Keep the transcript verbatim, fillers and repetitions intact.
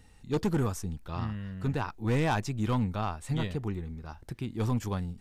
여태 그래왔으니까. 음. 근데 왜 아직 이런가 생각해 볼 예. 일입니다. 특히 여성 주관이